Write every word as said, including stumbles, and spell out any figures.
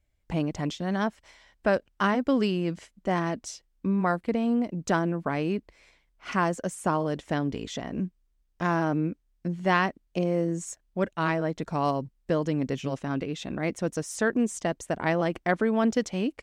paying attention enough. But I believe that marketing done right has a solid foundation. Um, that is what I like to call building a digital foundation, right? So it's a certain steps that I like everyone to take